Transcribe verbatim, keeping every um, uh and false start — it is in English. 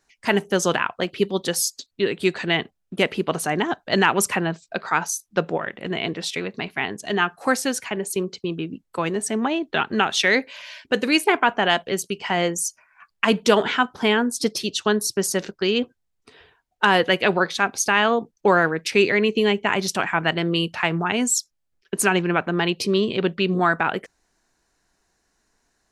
kind of fizzled out. Like people just, like you couldn't get people to sign up. And that was kind of across the board in the industry with my friends. And now courses kind of seem to me be going the same way. Not, not sure. But the reason I brought that up is because I don't have plans to teach one specifically, uh, like a workshop style or a retreat or anything like that. I just don't have that in me time wise. It's not even about the money to me. It would be more about like